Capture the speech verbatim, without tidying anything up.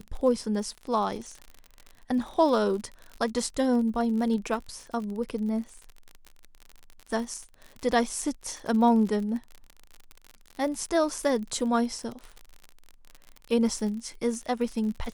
poisonous flies, and hollowed like the stone by many drops of wickedness. Thus did I sit among them, and still said to myself, Innocent is everything petty